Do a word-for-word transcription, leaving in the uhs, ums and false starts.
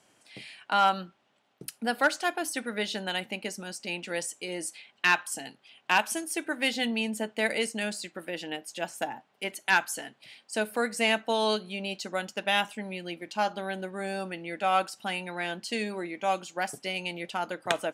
Um, The first type of supervision that I think is most dangerous is absent. Absent supervision means that there is no supervision. It's just that. It's absent. So for example, you need to run to the bathroom, you leave your toddler in the room and your dog's playing around too, or your dog's resting and your toddler crawls up